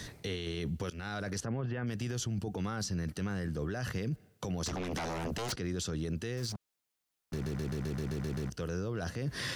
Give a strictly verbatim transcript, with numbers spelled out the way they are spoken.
Eh, pues nada, ahora que estamos ya metidos un poco más en el tema del doblaje, como os he comentado antes, queridos oyentes, director de doblaje,